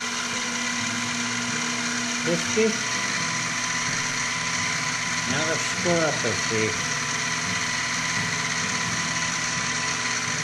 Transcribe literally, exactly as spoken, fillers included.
Hezky. Now the score up a see.